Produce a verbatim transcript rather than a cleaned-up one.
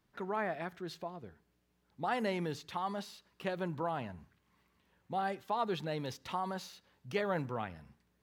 Zechariah after his father. My name is Thomas Kevin Bryan. My father's name is Thomas Garen Bryan.